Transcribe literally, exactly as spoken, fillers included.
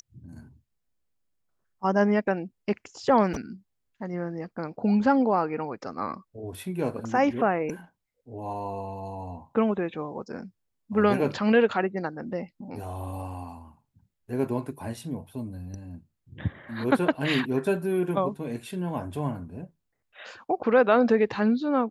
아, 나는 약간 액션 아니면 약간 공상과학 이런 거 있잖아. 오, 신기하다. 막 내, 사이파이 와, 그런 거 되게 좋아하거든. 아, 물론 내가, 장르를 가리진 않는데. 어. 야, 내가 너한테 관심이 없었네. 여자, 아니, 여자들은 어, 보통 액션 영화 안 좋아하는데? 어, 그래. 나는 되게 단순하고